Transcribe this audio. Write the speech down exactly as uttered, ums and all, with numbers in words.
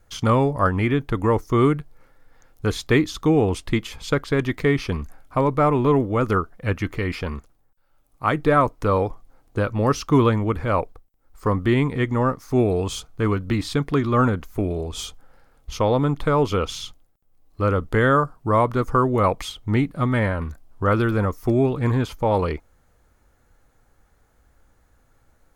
snow are needed to grow food. The state schools teach sex education. How about a little weather education? I doubt, though, that more schooling would help. From being ignorant fools, they would be simply learned fools. Solomon tells us, "Let a bear robbed of her whelps meet a man, rather than a fool in his folly."